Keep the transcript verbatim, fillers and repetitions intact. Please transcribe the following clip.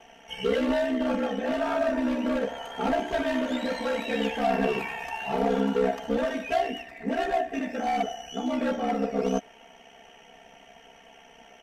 மேலாளர்கள் என்று அழைக்க வேண்டும் என்ற கோரிக்கை வைத்தார்கள். அவருடைய கோரிக்கை நிறைவேற்றிருக்கிறார் நம்முடைய பாரத பிரதமர்.